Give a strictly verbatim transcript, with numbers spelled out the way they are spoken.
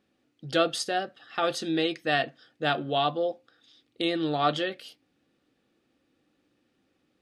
dubstep, how to make that, that wobble in Logic.